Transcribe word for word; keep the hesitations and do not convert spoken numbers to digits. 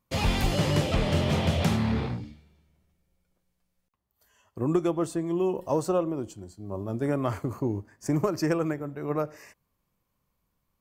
రెండు గబ్బర్ సింగ్లు అవసరాల మీద వచ్చినాయి సినిమాలు, అంతేగాని నాకు సినిమాలు చేయాలనే కంటే కూడా